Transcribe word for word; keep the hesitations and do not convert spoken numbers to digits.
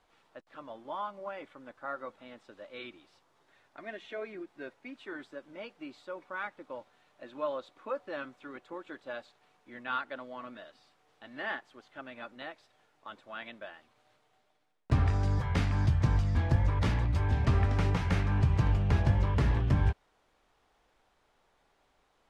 has come a long way from the cargo pants of the eighties. I'm going to show you the features that make these so practical, as well as put them through a torture test you're not going to want to miss. And that's what's coming up next on Twang and Bang.